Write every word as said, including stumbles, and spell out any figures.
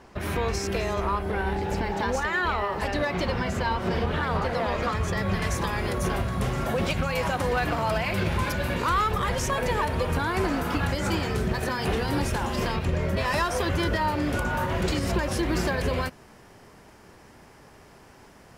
Full-scale opera. It's fantastic. Wow. Yeah. I directed it myself and wow. I did the whole concept and I starred in it. So. Would you call yourself a workaholic? Um, I just like to have a good time and keep busy, and that's how I enjoy myself. So yeah, I also did um, Jesus Christ Superstar, the one.